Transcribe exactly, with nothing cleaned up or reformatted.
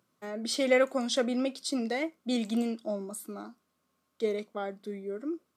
bir şeylere konuşabilmek için de bilginin olmasına gerek var duyuyorum.